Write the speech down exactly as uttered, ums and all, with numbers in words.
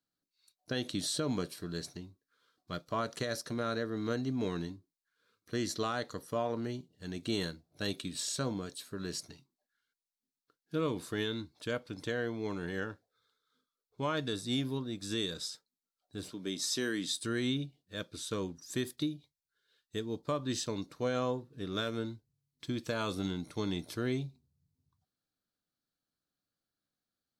Thank you so much for listening. My podcasts come out every Monday morning. Please like or follow me. And again, thank you so much for listening. Hello, friend. Chaplain Terry Warner here. Why does evil exist? This will be Series three, Episode fifty. It will publish on twelve eleven two thousand twenty-three.